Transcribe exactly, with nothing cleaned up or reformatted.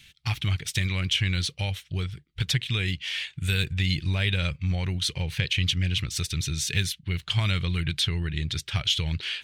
aftermarket standalone tuners off with particularly the the later models of factory engine management systems, as, as we've kind of alluded to already and just touched on.